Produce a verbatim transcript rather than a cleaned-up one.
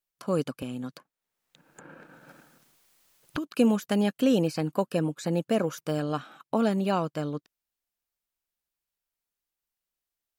Hoitokeinot. Tutkimusten ja kliinisen kokemukseni perusteella olen jaotellut